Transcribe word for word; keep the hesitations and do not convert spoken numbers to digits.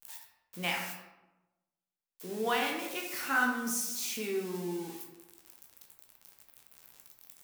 Now, when it comes to